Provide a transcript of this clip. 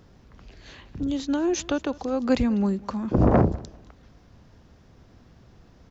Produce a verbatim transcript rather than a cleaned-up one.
не знаю что такое горемыка